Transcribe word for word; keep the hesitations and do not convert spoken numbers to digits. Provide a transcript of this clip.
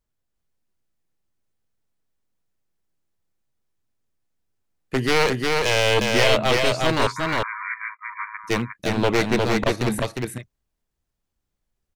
Peki, peki e, diğer arkadaşlarla ne? Yani lobi ekledin, başka birisine